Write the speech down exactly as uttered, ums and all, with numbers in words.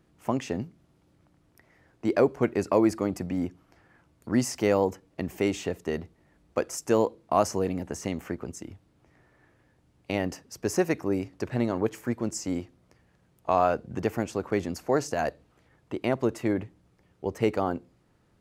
function, the output is always going to be rescaled and phase shifted, but still oscillating at the same frequency. And specifically, depending on which frequency uh, the differential equation is forced at, the amplitude will take on